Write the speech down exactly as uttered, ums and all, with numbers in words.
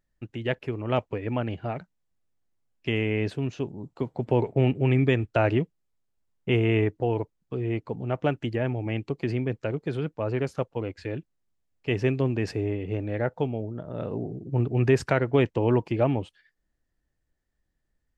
plantilla que uno la puede manejar, que es un, su- co- co- por un, un inventario, eh, por eh, como una plantilla de momento, que es inventario, que eso se puede hacer hasta por Excel, que es en donde se genera como una, un, un descargo de todo lo que digamos.